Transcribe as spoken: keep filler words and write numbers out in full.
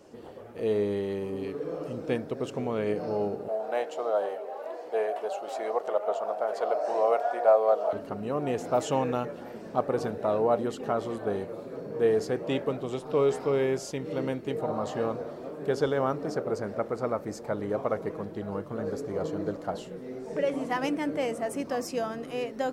eh, intento pues como de, o un hecho de, de, de suicidio, porque la persona también se le pudo haber tirado al, al camión, y esta zona ha presentado varios casos de, de ese tipo. Entonces todo esto es simplemente información que se levanta y se presenta pues a la Fiscalía para que continúe con la investigación del caso. Precisamente ante esa situación, eh, doctor,